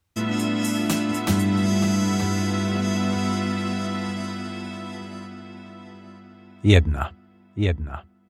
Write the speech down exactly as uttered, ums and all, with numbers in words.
Jedna, jedna.